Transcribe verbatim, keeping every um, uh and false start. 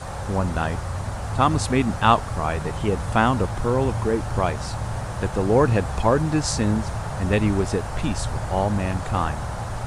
One night, Thomas made an outcry that he had found a pearl of great price, that the Lord had pardoned his sins, and that he was at peace with all mankind.